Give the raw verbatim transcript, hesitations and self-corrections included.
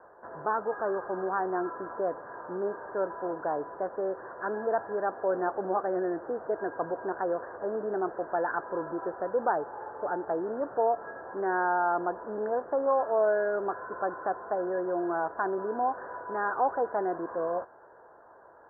bago kayo kumuha ng ticket, make sure po guys, kasi ang hirap-hirap po na kumuha kayo ng ticket, nagpabook na kayo, ay hindi naman po pala approve dito sa Dubai. So antayin nyo po na mag-email sa'yo or makipag-chat sa'yo yung uh, family mo na okay ka na dito.